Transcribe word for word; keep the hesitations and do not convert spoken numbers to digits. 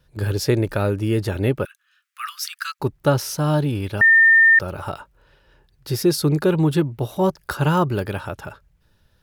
घर से निकाल दिए जाने पर पड़ोसी का कुत्ता सारी रात रोता रहा जिसे सुनकर मुझे बहुत खराब लग रहा था।